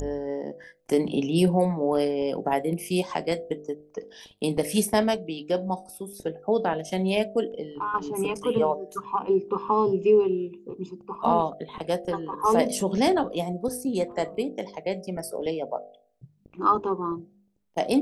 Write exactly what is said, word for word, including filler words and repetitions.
آه، تنقليهم و- وبعدين في حاجات بتت يعني ده في سمك بيجاب مخصوص في الحوض علشان ياكل ال- اه عشان ياكل الفطريات. الطحال الطحال دي وال... مش الطحال، اه الحاجات ال... الطحال. فشغلانه يعني. بصي هي تربيه الحاجات دي مسؤوليه برضه. اه طبعا. فانت